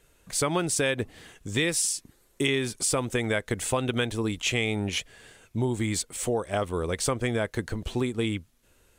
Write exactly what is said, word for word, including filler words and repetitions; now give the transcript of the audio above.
Someone said this is something that could fundamentally change movies forever, like something that could completely